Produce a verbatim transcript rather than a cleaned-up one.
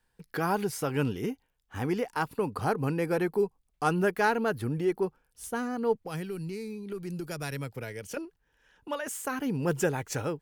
Karl सगनले हामीले आफ्नो घर भन्ने गरेको अन्धकारमा झुन्डिएको सानो पहेँलो निलो बिन्दुका बारेमा कुरा गर्छन्। मलाई साह्रै मज्जा लाग्छ हौ।